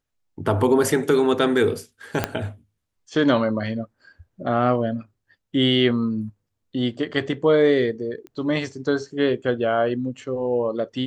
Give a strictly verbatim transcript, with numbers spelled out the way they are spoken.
Tampoco me siento como tan B dos. Sí, no, me imagino. Ah, bueno. ¿Y, mm, y qué, qué tipo de, de- Tú me dijiste entonces que, que allá hay mucho latino